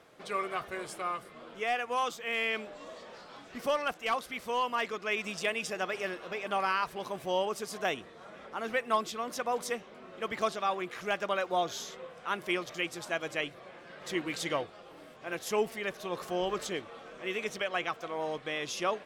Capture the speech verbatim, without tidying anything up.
During that first half? Yeah, it was. Um, before I left the house, before, my good lady Jenny said, I bet, you're, I bet you're not half looking forward to today. And I was a bit nonchalant about it, you know, because of how incredible it was. Anfield's greatest ever day two weeks ago. And a trophy lift to look forward to. And you think it's a bit like after an Old Bears show.